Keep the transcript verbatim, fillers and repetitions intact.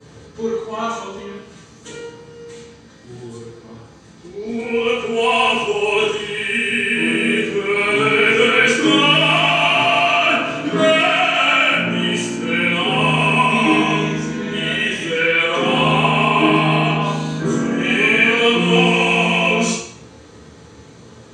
Pourquoi faut-il? Pourquoi? Pourquoi faut-il que je sois l'espérance misérable sur gauche?